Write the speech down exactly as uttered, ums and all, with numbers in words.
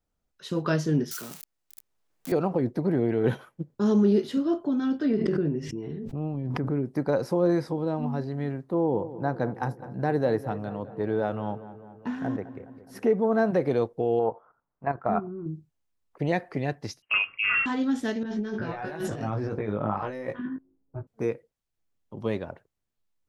紹介するんですか？いや、なんか言ってくるよ、いろいろ。ああ、もうゆ小学校になると言ってくるんですね。うん、言ってくる。っていうか、そういう相談を始めると、なんか、あ、誰々さんが乗ってる、あの、なんだっけ、スケボーなんだけど、こう、なんうんか、うん。くにゃっくにゃってして、あります、あります。なんかわいや、かりました。忘れちゃったけど、ああれ、あって、覚えがある。